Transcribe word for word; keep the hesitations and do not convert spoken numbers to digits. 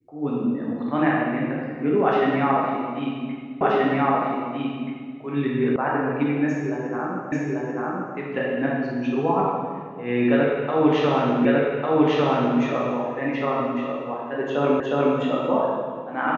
يكون مقتنع باللي أنت بتدّي له عشان يعرف يدّيك وعشان يعرف يدّيك كل اللي يقدر. بعد ما تجيب الناس اللي هتدعمك الناس اللي هتدعمك تبدأ تنفّذ مشروعك. آآ جالك أول شهر جالك أول شهر ما فيش أرباح، تاني شهر ما فيش أرباح، تالت شهر شهر ما فيش أرباح. أنا